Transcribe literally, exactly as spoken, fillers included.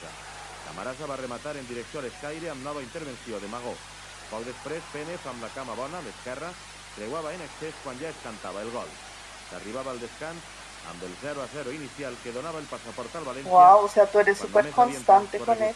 Camarasa va rematar en direcció a l'escaire amb nova intervenció de Magó. Poc després, Pénez, amb la cama bona, l'esquerra, creuava en excés quan ja es cantava el gol. S'arribava al descans amb el cero a cero inicial que donava el passaport al València. Wow, o sea, tú eres súper constante con eso.